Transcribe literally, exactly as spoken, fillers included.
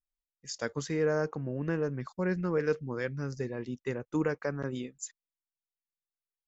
Está considerada como una de las mejores novelas modernas de la literatura canadiense.